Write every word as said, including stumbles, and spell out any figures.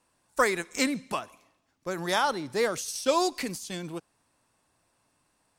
afraid of anybody. But in reality, they are so consumed with